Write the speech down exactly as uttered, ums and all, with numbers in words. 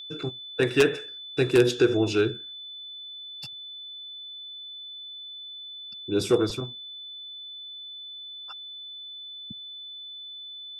T'inquiète, t'inquiète, je t'ai vengé. Bien sûr, bien sûr.